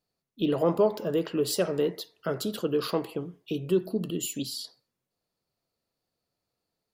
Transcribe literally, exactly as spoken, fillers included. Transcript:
Il remporte avec le Servette un titre de champion et deux Coupes de Suisse.